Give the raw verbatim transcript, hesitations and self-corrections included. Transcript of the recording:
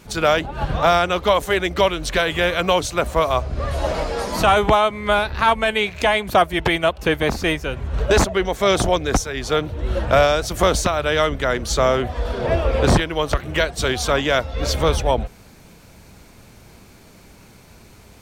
today, and I've got a feeling Godden's going to get a nice left footer. So um, uh, how many games have you been up to this season? This will be my first one this season. Uh, it's the first Saturday home game, so it's the only ones I can get to, so yeah, it's the first one.